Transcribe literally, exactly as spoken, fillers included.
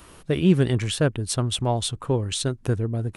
They even intercepted some small succours sent thither by the